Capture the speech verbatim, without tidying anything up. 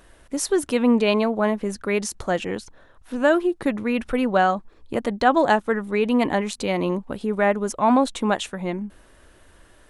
This was giving Daniel one of his greatest pleasures, for though he could read pretty well, yet the double effort of reading and understanding what he read was almost too much for him.